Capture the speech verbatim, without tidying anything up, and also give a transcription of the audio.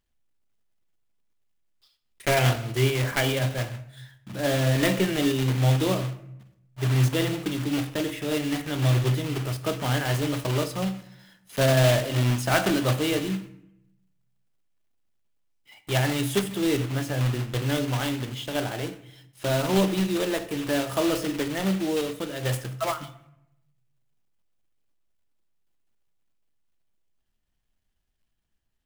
فعلا دي حقيقة فعلا. آه لكن الموضوع بالنسبة لي ممكن يكون مختلف شوية، إن إحنا مربوطين بتاسكات معينة عايزين نخلصها، فالساعات الإضافية دي يعني السوفت وير مثلا برنامج معين بنشتغل عليه، فهو بيجي يقول لك أنت خلص البرنامج وخد أجازتك طبعا.